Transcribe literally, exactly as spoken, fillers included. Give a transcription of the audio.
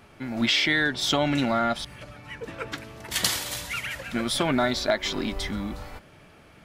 We shared so many laughs. It was so nice actually to